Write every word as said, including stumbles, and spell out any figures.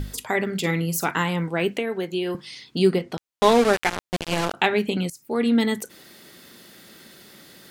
postpartum journey. So I am right there with you. You get the full workout video. Everything is forty minutes